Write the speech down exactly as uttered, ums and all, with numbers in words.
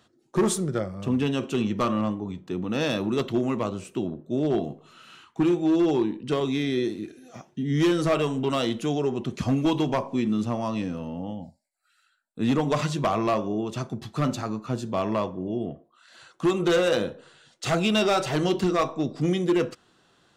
그렇습니다. 정전협정 위반을 한 거기 때문에 우리가 도움을 받을 수도 없고, 그리고 저기 유엔 사령부나 이쪽으로부터 경고도 받고 있는 상황이에요. 이런 거 하지 말라고, 자꾸 북한 자극하지 말라고. 그런데 자기네가 잘못해갖고 국민들의